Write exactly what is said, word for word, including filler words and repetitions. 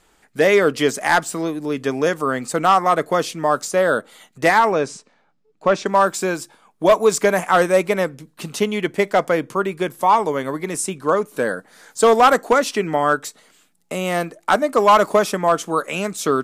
They are just absolutely delivering. So not a lot of question marks there. Dallas, question mark says, what was going to, are they going to continue to pick up a pretty good following? Are we going to see growth there? So a lot of question marks, and I think a lot of question marks were answered